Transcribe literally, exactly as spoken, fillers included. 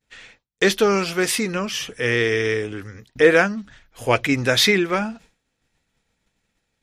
Estos vecinos eh, eran Joaquín da Silva,